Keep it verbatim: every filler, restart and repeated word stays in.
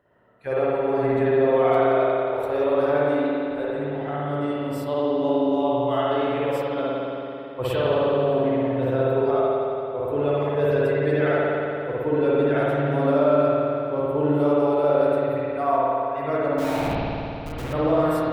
كلام الله جل وعلا وخير الهدي هدي محمد صلى الله عليه وسلم وشر الأمور محدثاتها وكل محدثة بدعة وكل بدعة ضلالة وكل ضلالة في النار. عباد الله، إن الله